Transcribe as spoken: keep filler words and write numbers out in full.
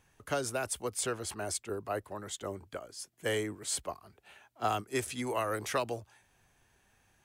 because that's what ServiceMaster by Cornerstone does. They respond. Um, if you are in trouble,